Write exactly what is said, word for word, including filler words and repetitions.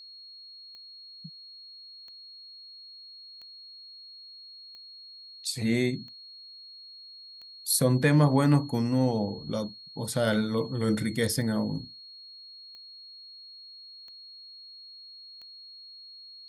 Sí, son temas buenos que uno, la- o sea, lo, lo enriquecen a uno.